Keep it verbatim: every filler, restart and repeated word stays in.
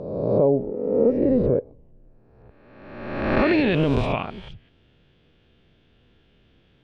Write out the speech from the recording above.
So, let's get into it. Coming in at number five.